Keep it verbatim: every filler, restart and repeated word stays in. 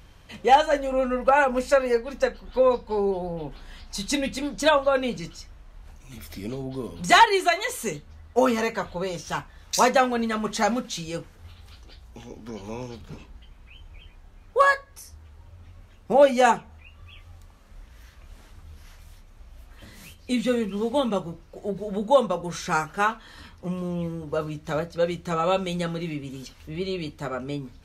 yazanye uruntu rwaramushariye gutya kuko ikintu kiraho ni igiki nifitiye n'ubwo byarizanye se oya reka kubeshya wajya ngo ni nyamuca yamuciyeho what oya ibyo bintu ugomba ugomba gushaka babita babita babamenya muri Bibiliya Bibiliya bita bamenya